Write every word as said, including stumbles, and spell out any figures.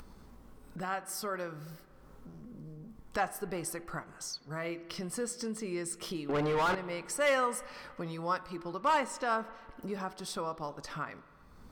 That's sort of, that's the basic premise, right? Consistency is key. When you want to make sales, when you want people to buy stuff, you have to show up all the time.